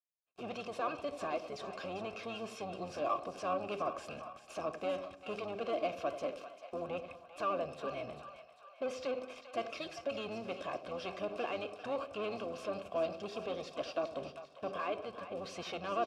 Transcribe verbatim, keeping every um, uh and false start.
Über die gesamte Zeit des Ukraine-Krieges sind unsere Abozahlen gewachsen, sagt er gegenüber der F A Z, ohne Zahlen zu nennen. Es steht, seit Kriegsbeginn betreibt Roger Köppel eine durchgehend russlandfreundliche Berichterstattung, verbreitet russische Narrative.